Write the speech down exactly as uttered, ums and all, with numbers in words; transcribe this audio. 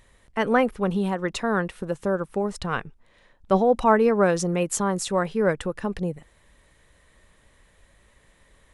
At length, when he had returned for the third or fourth time, the whole party arose and made signs to our hero to accompany them.